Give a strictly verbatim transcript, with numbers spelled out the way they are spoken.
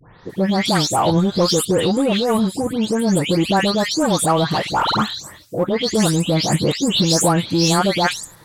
天空上高，我们是求学队，我们也没有很固定，真的每个礼拜都在这么高的海拔嘛。我对这些很明显感觉疫情的关系，然后再加